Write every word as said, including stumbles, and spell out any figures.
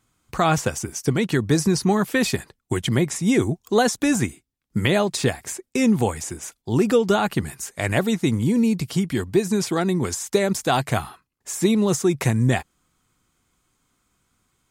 Processes to make your business more efficient, which makes you less busy. Mail checks, invoices, legal documents, and everything you need to keep your business running with Stamps dot com. Seamlessly connect.